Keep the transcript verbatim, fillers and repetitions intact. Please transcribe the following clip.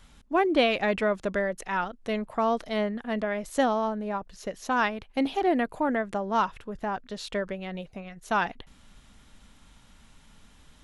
One day I drove the birds out, then crawled in under a sill on the opposite side and hid in a corner of the loft without disturbing anything inside.